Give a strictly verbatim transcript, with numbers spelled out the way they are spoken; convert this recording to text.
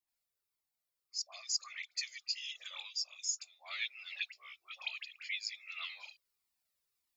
sparse connectivity allows us to widen the network without increasing the number of